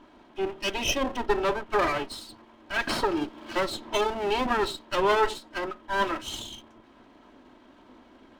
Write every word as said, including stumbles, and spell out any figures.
In addition to the Nobel Prize, Axel has won numerous awards and honors.